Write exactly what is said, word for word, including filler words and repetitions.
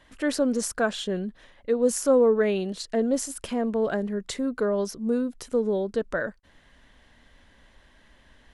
After some discussion, it was so arranged, and Missus Campbell and her two girls moved to the Little Dipper.